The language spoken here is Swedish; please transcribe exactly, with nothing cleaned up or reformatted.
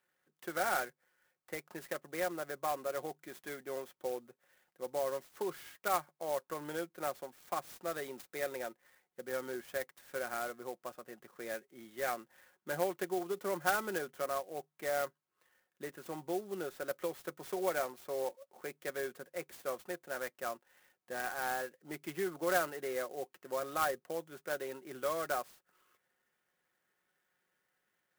tyvärr tekniska problem när vi bandade Hockeystudions podd. Det var bara de första arton minuterna som fastnade i inspelningen. Jag ber om ursäkt för det här och vi hoppas att det inte sker igen. Men håll till godo till de här minuterna och eh, lite som bonus eller plåster på såren så skickar vi ut ett extra avsnitt den här veckan. Det är mycket Djurgården i det och det var en livepodd vi spelade in i lördags.